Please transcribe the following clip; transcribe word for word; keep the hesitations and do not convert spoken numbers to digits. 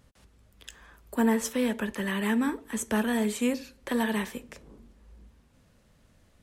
Quan es feia per telegrama es parla de gir telegràfic.